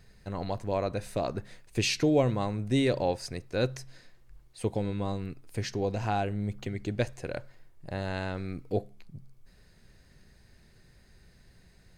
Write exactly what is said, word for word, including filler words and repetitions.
om att vara deffad. Förstår man det avsnittet så kommer man förstå det här mycket, mycket bättre. Um, och